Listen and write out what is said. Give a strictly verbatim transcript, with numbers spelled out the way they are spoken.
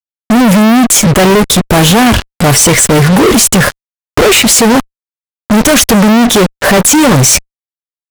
не винить далекий пожар во всех своих горестях проще всего. Не то чтобы Нике хотелось,